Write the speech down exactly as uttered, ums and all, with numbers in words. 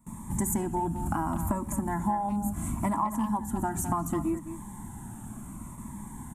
disabled uh, folks in their homes, and it also helps with our sponsored youth